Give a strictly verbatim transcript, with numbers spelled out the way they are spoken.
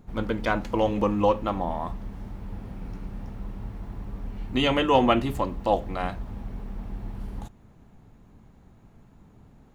มันเป็นการปรงบนรถนะหมอนี่ยังไม่รวมวันที่ฝนตกนะ